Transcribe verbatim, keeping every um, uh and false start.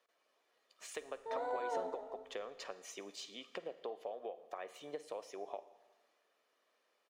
食物及衛生局局長陳肇始今日到訪黃大仙一所小學。